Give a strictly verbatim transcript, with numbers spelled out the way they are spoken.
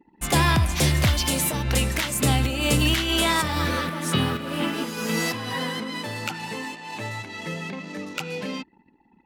Точки соприкосновения.